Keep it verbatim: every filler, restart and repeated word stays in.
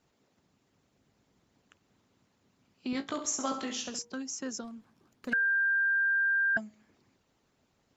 ютуб сваты шестой сезон